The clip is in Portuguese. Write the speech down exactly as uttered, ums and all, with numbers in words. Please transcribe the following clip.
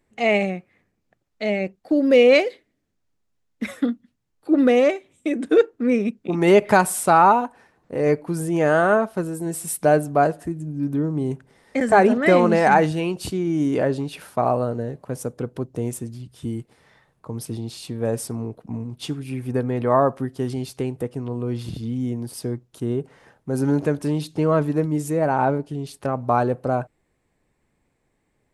É, é comer, comer e dormir. Comer, caçar, é, cozinhar, fazer as necessidades básicas e d- dormir. Cara, então, né, a Exatamente. gente, a gente fala, né, com essa prepotência de que como se a gente tivesse um, um tipo de vida melhor porque a gente tem tecnologia e não sei o quê, mas ao mesmo tempo a gente tem uma vida miserável que a gente trabalha pra